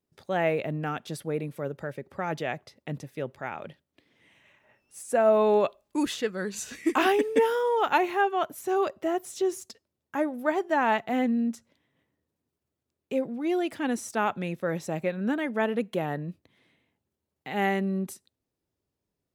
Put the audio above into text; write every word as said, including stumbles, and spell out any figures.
play and not just waiting for the perfect project and to feel proud. So, ooh, shivers. I know. I have. So that's just, I read that and it really kind of stopped me for a second. And then I read it again and